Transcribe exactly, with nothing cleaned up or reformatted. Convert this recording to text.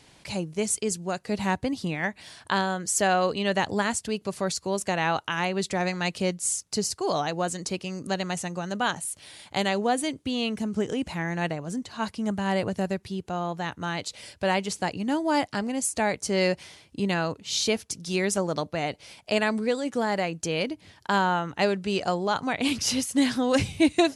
okay, this is what could happen here. Um, so, you know, that last week before schools got out, I was driving my kids to school. I wasn't taking, letting my son go on the bus, and I wasn't being completely paranoid. I wasn't talking about it with other people that much, but I just thought, you know what, I'm going to start to, you know, shift gears a little bit. And I'm really glad I did. Um, I would be a lot more anxious now if